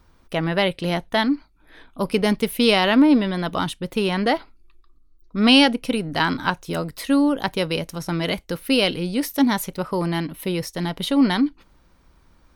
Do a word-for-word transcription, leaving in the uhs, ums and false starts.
med verkligheten och identifiera mig med mina barns beteende med kryddan att jag tror att jag vet vad som är rätt och fel i just den här situationen för just den här personen.